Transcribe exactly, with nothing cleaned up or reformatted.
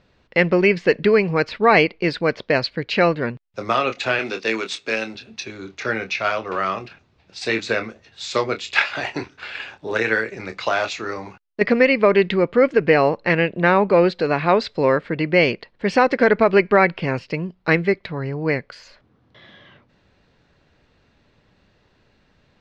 and believes that doing what's right is what's best for children. The amount of time that they would spend to turn a child around saves them so much time later in the classroom. The committee voted to approve the bill, and it now goes to the House floor for debate. For South Dakota Public Broadcasting, I'm Victoria Wicks.